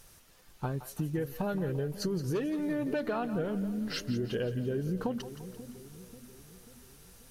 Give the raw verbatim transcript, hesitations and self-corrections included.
Als die Gefangenen zu singen begannen, spürte er wieder diesen Kontrast.